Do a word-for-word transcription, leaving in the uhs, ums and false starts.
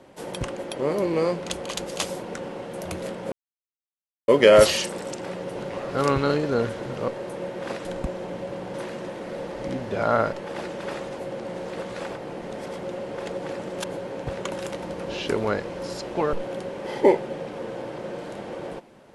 I don't know. Oh gosh. I don't know either. Oh. You died. Shit went squirt.